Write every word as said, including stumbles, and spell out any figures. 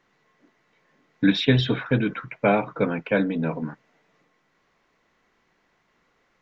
Le ciel s'offrait de toutes parts comme un calme énorme.